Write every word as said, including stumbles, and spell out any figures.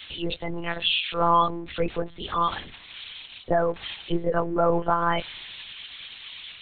you're sending out a strong frequency on. So is it a low vibe?